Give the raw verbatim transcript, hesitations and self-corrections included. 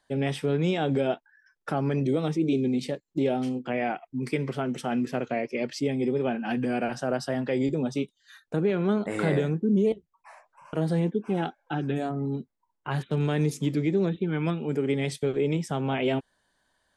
Yang Nashville ini agak common juga nggak sih di Indonesia, yang kayak mungkin perusahaan-perusahaan besar kayak K F C yang gitu kan ada rasa-rasa yang kayak gitu nggak sih? Tapi memang eh. kadang tuh dia rasanya tuh kayak ada yang asam manis gitu-gitu nggak sih memang untuk di Nashville ini, sama yang